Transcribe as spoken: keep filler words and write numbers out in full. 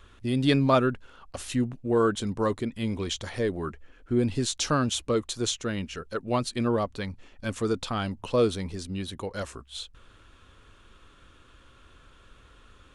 The Indian muttered a few words in broken English to Hayward, who in his turn spoke to the stranger, at once interrupting and for the time closing his musical efforts.